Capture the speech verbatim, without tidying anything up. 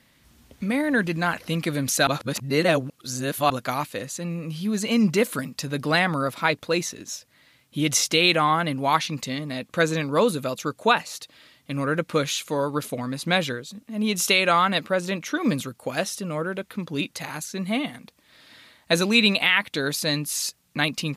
Mariner did not think of himself as a public office, and he was indifferent to the glamour of high places. He had stayed on in Washington at President Roosevelt's request in order to push for reformist measures, and he had stayed on at President Truman's request in order to complete tasks in hand. As a leading actor since nineteen